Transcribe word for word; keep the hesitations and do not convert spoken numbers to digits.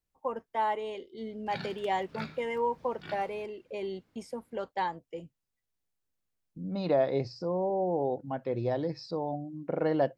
cortar el, el material? ¿Con qué debo cortar el, el piso flotante? Mira, esos materiales son relativos